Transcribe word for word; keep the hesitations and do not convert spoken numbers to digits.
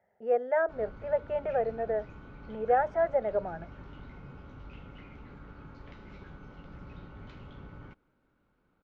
എല്ലാം നിർത്തിവെക്കേണ്ടി വരുന്നത് നിരാശാജനകമാണ്.